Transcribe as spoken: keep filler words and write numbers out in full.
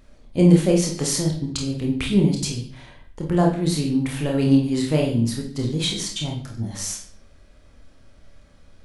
In the face of the certainty of impunity, the blood resumed flowing in his veins with delicious gentleness.